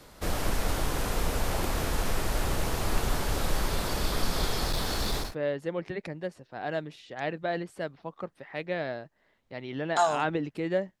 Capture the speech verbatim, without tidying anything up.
فزي ما قلت لك هندسه، فانا مش عارف بقى، لسه بفكر في حاجه يعني اللي انا اه. اعمل كده